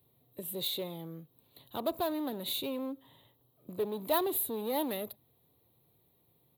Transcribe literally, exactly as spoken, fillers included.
זה שהרבה פעמים אנשים במידה מסוימת